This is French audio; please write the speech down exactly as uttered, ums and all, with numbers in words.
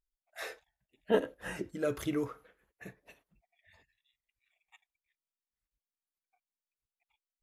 Il a pris l'eau.